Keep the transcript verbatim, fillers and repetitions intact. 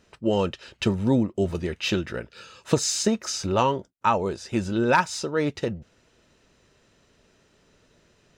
want to rule over their children. For six long hours, his lacerated